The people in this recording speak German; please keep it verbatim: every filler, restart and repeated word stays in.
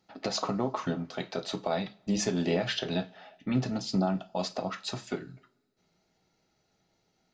Das Kolloquium trägt dazu bei, diese Leerstelle im internationalen Austausch zu füllen.